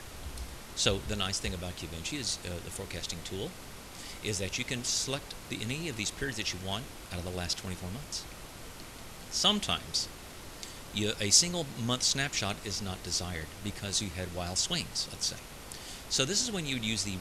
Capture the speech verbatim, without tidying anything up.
So the nice thing about DaVinci is uh, the forecasting tool is that you can select the, any of these periods that you want out of the last twenty-four months. Sometimes you, a single month snapshot is not desired because you had wild swings, let's say. So this is when you would use the